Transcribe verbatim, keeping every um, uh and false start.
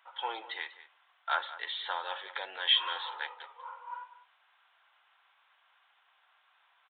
appointed as a South African national selector.